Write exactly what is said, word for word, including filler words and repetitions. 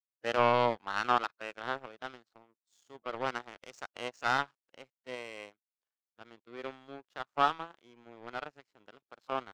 Pero, mano, las películas de Hobby también son súper buenas. e- Esa, esas, este, también tuvieron mucha fama y muy buena recepción de las personas.